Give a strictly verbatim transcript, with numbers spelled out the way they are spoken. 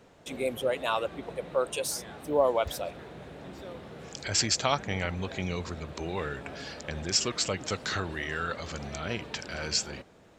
games right now that people can purchase through our website. As he's talking, I'm looking over the board, and this looks like the career of a knight as they